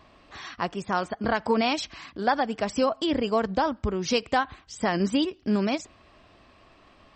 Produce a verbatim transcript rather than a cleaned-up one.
A qui se'ls reconeix la dedicació i rigor del projecte, senzill, només